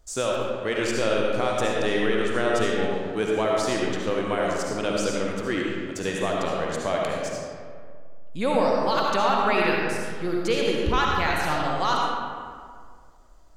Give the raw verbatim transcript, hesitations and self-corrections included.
So, Raiders uh, Content Day, Raiders Roundtable with wide receiver Jacoby Myers is coming up segment number three on today's Locked On Raiders podcast. Your Locked On Raiders, your daily podcast on the Locked